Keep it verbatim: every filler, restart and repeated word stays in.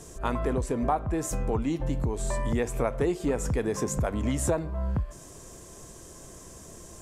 ante los embates políticos y estrategias que desestabilizan,